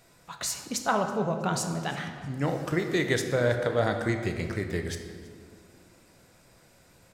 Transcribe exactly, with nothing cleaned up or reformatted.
Mistä haluat puhua kanssamme tänään? No kritiikistä ja ehkä vähän kritiikin kritiikistä.